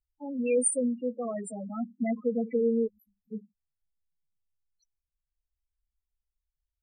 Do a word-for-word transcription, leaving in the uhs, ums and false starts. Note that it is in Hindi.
और ये सुन के तो और ज्यादा मैं खुद अकेले